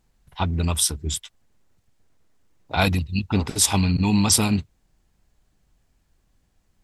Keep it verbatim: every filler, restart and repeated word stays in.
تحدى نفسك يا اسطى. عادي انت ممكن تصحى من النوم مثلا.